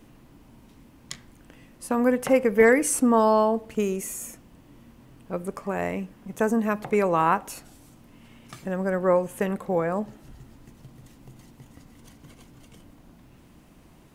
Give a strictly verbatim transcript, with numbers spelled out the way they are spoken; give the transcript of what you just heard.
So I'm going to take a very small piece of the clay. It doesn't have to be a lot. And I'm going to roll a thin coil.